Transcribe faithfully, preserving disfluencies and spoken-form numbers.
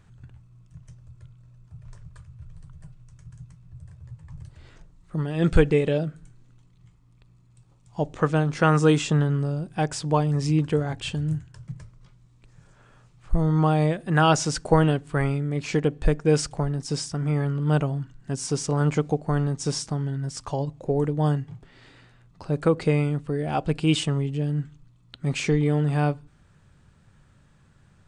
For my input data, I'll prevent translation in the X, Y, and Z direction. For my analysis coordinate frame, make sure to pick this coordinate system here in the middle. It's the cylindrical coordinate system and it's called Chord one. Click OK. For your application region, make sure you only have